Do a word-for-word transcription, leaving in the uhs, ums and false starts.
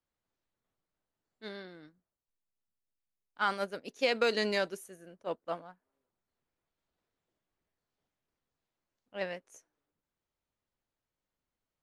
Hmm, anladım. İkiye bölünüyordu sizin toplama. Evet.